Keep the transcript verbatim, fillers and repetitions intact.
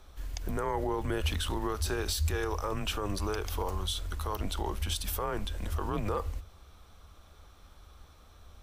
And now our world matrix will rotate, scale and translate for us according to what we've just defined. And if I run that,